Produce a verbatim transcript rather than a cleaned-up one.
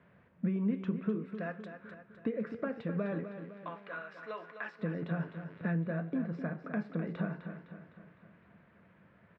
We need to prove that the expected value of the slope estimator and the intercept estimator